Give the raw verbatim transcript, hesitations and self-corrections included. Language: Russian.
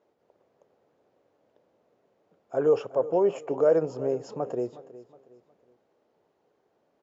алеша попович тугарин змей смотреть